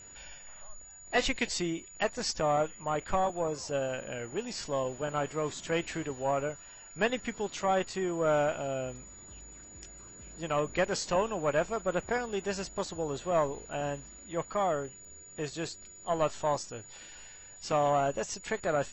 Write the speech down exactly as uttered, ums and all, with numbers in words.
As you could see, at the start, my car was uh, uh, really slow when I drove straight through the water. Many people try to, uh, um, you know, get a stone or whatever, but apparently this is possible as well, and your car is just a lot faster. So uh, that's the trick that I